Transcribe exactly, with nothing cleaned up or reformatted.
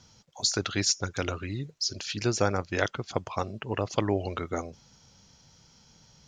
Aus der Dresdner Galerie sind viele seiner Werke verbrannt oder verloren gegangen.